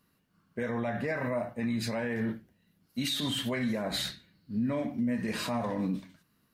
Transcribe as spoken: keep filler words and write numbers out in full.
Pero la guerra en Israel y sus huellas no me dejaron